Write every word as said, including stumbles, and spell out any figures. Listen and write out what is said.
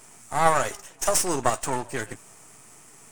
All right. Tell us a little about Total Care.